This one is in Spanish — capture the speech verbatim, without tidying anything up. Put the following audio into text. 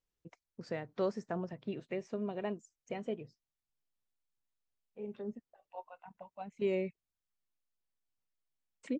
O sea, todos estamos aquí, ustedes son más grandes, sean serios. Entonces tampoco, tampoco así de, sí,